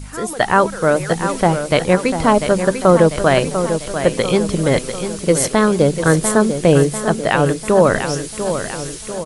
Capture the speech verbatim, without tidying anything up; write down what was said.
Is the outgrowth of the fact that every type of the photoplay, but the intimate, is founded on some phase of the out of doors.